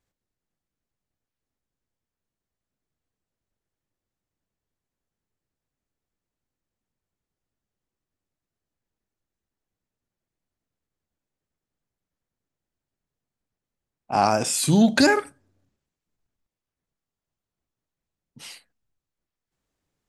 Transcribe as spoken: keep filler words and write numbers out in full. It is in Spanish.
¿Azúcar?